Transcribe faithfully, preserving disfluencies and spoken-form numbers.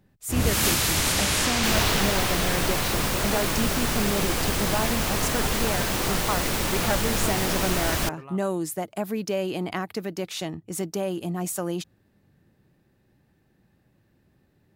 see their patients as so much more than their addiction and are deeply committed to providing expert care for heart. Recovery Centers of America knows that every day in active addiction is a day in isolation.